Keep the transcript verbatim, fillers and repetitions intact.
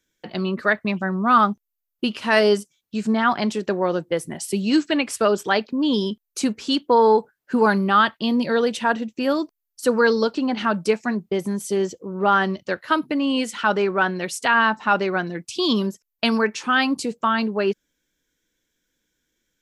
I mean, correct me if I'm wrong, because you've now entered the world of business. So you've been exposed, like me, to people who are not in the early childhood field. So we're looking at how different businesses run their companies, how they run their staff, how they run their teams. And we're trying to find ways